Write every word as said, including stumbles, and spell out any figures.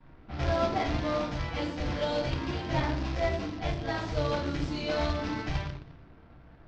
Lo vemos, el centro de inmigrantes es la solución.